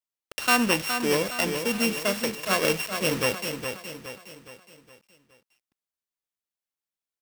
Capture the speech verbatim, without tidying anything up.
Cambridge School and Sydney Sussex College, Cambridge.